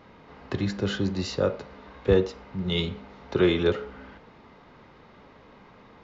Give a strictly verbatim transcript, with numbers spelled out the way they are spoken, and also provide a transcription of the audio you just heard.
триста шестьдесят пять дней трейлер